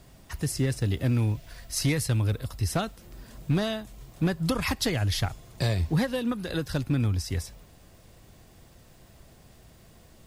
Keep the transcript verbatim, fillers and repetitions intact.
حتى السياسة، لأنه سياسة من غير اقتصاد ما ما تضر حتى شيء على الشعب. أي. وهذا المبدأ اللي دخلت منه للسياسة.